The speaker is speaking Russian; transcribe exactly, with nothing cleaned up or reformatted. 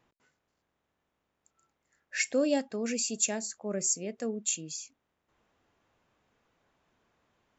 что я тоже сейчас скорость света учись